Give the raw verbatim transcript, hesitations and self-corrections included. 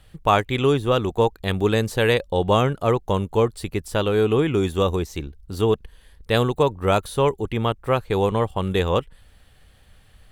পাৰ্টিলৈ যোৱা লোকক এম্বুলেন্সেৰে অবাৰ্ন আৰু কনকৰ্ড চিকিৎসালয়লৈ লৈ যোৱা হৈছিল, য'ত তেওঁলোকক ড্ৰাগছৰ অতিমাত্ৰা সেৱনৰ সন্দেহত